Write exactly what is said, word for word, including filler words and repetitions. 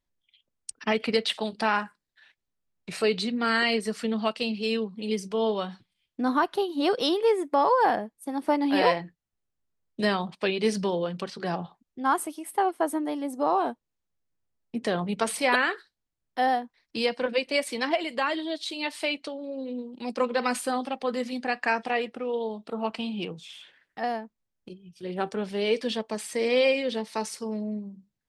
Ai, queria te contar. E foi demais. Eu fui no Rock in Rio, em Lisboa. No Rock in Rio, em Lisboa? Você não foi no Rio? É, não, foi em Lisboa, em Portugal. Nossa, o que que você estava fazendo em Lisboa? Então, vim passear Ah, e aproveitei assim. Na realidade, eu já tinha feito um- uma programação para poder vir para cá para ir pro, pro Rock in Rio. ah. E falei, já aproveito, já passeio, já faço um.